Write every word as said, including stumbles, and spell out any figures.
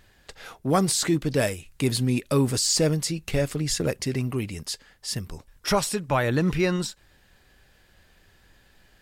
One scoop a day gives me over seventy carefully selected ingredients. Simple. Trusted by Olympians